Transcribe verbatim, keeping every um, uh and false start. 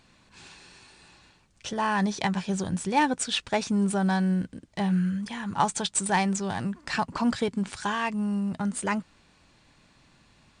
Klar, nicht einfach hier so ins Leere zu sprechen, sondern ähm, ja, im Austausch zu sein, so an ka- konkreten Fragen, uns lang